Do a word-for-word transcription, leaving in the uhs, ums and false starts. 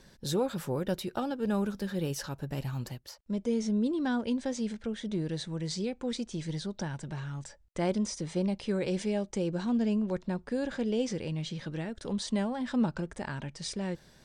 Zorg ervoor dat u alle benodigde gereedschappen bij de hand hebt. Met deze minimaal invasieve procedures worden zeer positieve resultaten behaald. Tijdens de Venacure E V L T-behandeling wordt nauwkeurige laserenergie gebruikt om snel en gemakkelijk de ader te sluiten.